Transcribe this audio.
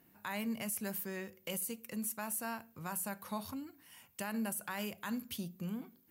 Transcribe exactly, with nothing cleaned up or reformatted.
Ein Esslöffel Essig ins Wasser, Wasser kochen, dann das Ei anpieken,